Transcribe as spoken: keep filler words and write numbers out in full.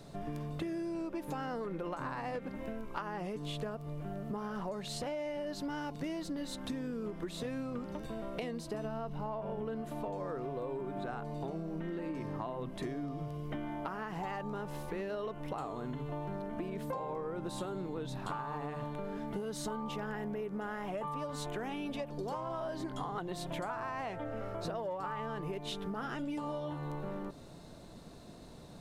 To be found alive, I hitched up my horses, my business to pursue. Instead of hauling four loads, I only hauled two. I had my fill of plowing before the sun was high. The sunshine made my head feel strange, it was an honest try. So I unhitched my mule